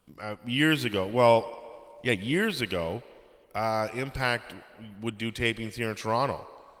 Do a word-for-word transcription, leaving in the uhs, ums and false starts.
uh, years ago. Well, yeah, years ago, uh, Impact would do tapings here in Toronto.